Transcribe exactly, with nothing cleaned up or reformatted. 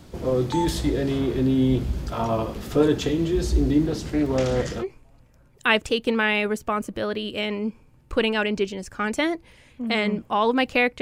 Uh, do you see any any uh, further changes in the industry where... Uh... I've taken my responsibility in putting out Indigenous content, mm-hmm. and all of my characters